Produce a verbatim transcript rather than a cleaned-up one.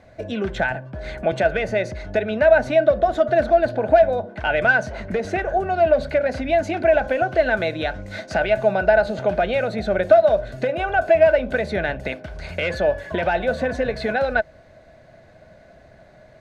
y luchar. Muchas veces terminaba haciendo dos o tres goles por juego, además de ser uno de los que recibían siempre la pelota en la media. Sabía comandar a sus compañeros y sobre todo tenía una pegada impresionante. Eso le valió ser seleccionado nacional